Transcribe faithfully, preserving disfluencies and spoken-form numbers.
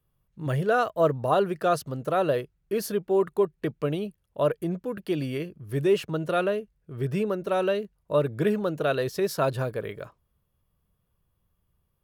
महिला और बाल विकास मंत्रालय इस रिपोर्ट को टिप्पणी और इनपुट के लिए विदेश मंत्रालय, विधि मंत्रालय और गृह मंत्रालय से साझा करेगा।